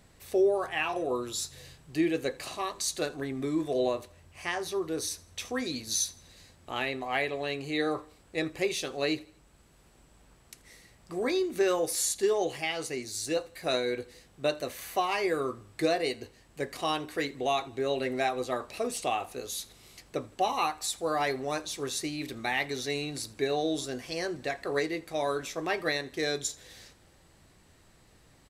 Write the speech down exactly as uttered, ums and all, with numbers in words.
four hours due to the constant removal of hazardous trees. I'm idling here impatiently. Greenville still has a zip code, but the fire gutted the concrete block building that was our post office. The box where I once received magazines, bills, and hand-decorated cards from my grandkids